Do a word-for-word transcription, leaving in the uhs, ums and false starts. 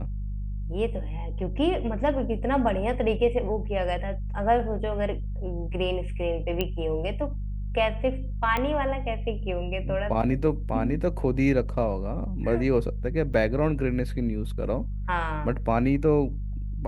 ये तो है, क्योंकि मतलब कितना बढ़िया तरीके से वो किया गया था। अगर सोचो, अगर ग्रीन स्क्रीन पे भी किए होंगे तो कैसे, पानी वाला कैसे किए होंगे थोड़ा। पानी तो पानी तो खुद ही रखा होगा, बस ये हो सकता है कि बैकग्राउंड ग्रीन स्क्रीन यूज करो, हाँ। बट पानी तो